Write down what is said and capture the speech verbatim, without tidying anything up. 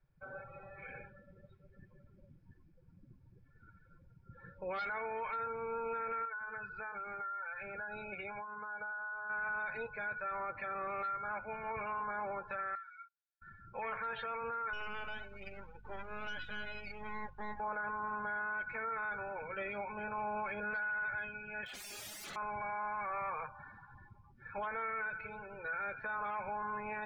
ولو أننا نزلنا إليهم الملائكة وكلمهم الموتى وحشرنا عليهم كل شيء قبلا ما كانوا ليؤمنوا إلا أن يشاء الله ولكن أكثرهم